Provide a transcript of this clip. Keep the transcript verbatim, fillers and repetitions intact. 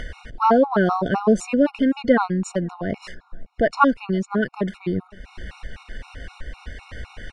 Well, well, I will see what can be done, said the wife. But talking is not good for you.